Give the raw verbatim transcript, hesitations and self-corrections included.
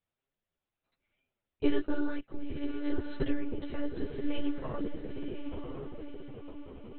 It is unlikely, considering it has its name on it.